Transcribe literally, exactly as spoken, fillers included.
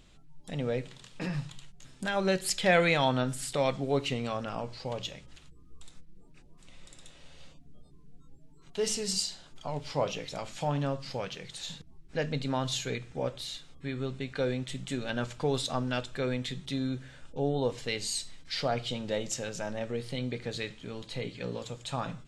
Anyway, now let's carry on and start working on our project. This is our project, our final project. Let me demonstrate what we will be going to do. And of course, I'm not going to do all of this tracking data and everything because it will take a lot of time.